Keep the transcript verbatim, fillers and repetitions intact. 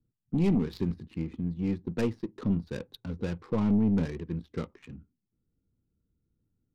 Numerous institutions use the basic concept as their primary mode of instruction.